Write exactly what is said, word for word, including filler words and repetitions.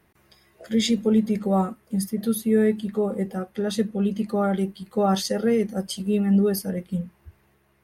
Krisi politikoa, instituzioekiko eta klase politikoarekiko haserre eta atxikimendu ezarekin.